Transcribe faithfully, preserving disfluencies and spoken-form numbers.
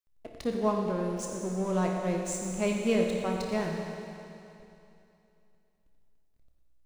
Good wanderers of a warlike race, and came here to fight again.